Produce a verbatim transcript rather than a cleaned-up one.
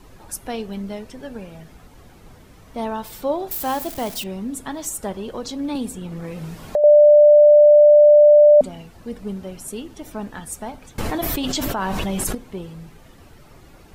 box bay window to the rear. There are four further bedrooms and a study or gymnasium room. Window with window seat to front aspect and a feature fireplace with beam.